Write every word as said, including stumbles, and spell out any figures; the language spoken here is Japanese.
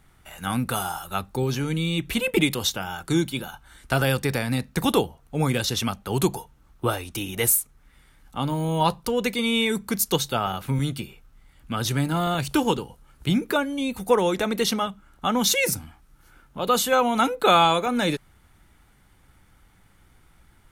なんか学校中にピリピリとした空気が漂ってたよねってことを思い出してしまった男、ワイティ です。あの圧倒的に鬱屈とした雰囲気、真面目な人ほど敏感に心を痛めてしまうあのシーズン、私はもうなんかわかんないです。